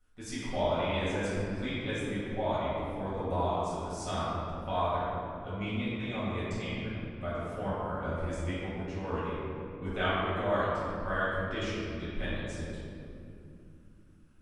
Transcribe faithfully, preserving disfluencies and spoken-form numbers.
This equality is as complete as the equality before the laws of the Son with the Father, immediately on the attainment by the former of his legal majority, without regard to the prior condition of dependence.